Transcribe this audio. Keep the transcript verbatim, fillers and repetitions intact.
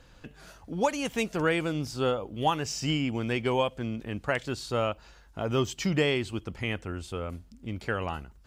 What do you think the Ravens uh, want to see when they go up and, and practice uh, uh, those two days with the Panthers um, in Carolina?